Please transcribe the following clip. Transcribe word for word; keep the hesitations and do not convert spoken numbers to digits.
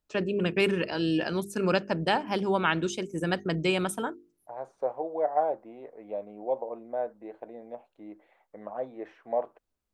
دي من غير ال- نص المرتب ده؟ هل هو ما عندوش التزامات مادية مثلا؟ هسا هو عادي، يعني وضعه المادي خلينا نحكي معيش مرته